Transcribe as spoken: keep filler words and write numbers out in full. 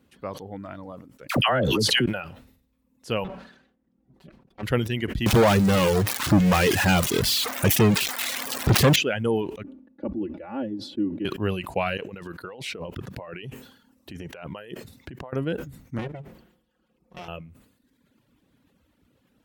about the whole nine eleven thing. All right, let's do it now. So I'm trying to think of people I know who might have this. I think potentially I know a couple of guys who get really quiet whenever girls show up at the party. Do you think that might be part of it? Maybe. Um,